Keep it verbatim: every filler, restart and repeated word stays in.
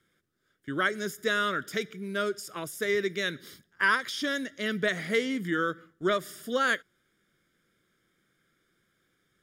If you're writing this down or taking notes, I'll say it again. Action and behavior reflect